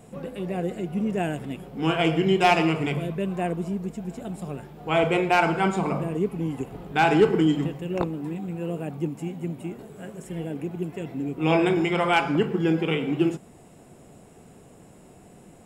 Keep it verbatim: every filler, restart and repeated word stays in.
ay daara ay junni daara fi nekk. mooy ay junni daara ñoo fi nekk. waaye benn daara bu ci bu ci bu ci am soxla. waaye benn daara bu ci am soxla. daara yëpp dañuy jóg. daara yëpp dañuy jóg. te te loolu nag mi ngi rogaat jëm ci jëm ci Sénégal gépp jëm ci adduna bi. loolu nag mi ngi rogaat ñëpp leen ci roy mu jëm.